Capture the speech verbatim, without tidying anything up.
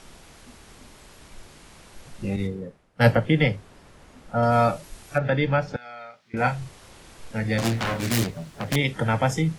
Iya, iya, iya. Nah, tapi nih, uh, kan tadi Mas uh, bilang ngajarin dulu kan. Tapi kenapa sih